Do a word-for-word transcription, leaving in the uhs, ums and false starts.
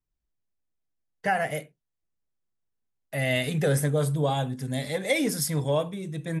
Cara, é, é, então, esse negócio do hábito, né? É, é isso, assim, o hobby,